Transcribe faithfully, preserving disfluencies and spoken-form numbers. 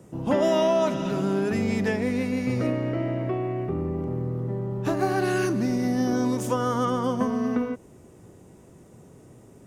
holiday that I'm in from.